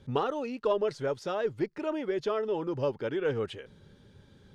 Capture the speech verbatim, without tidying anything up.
મારો e commerce વ્યવસાય વિક્રમી વેચાણનો અનુભવ કરી રહ્યો છે.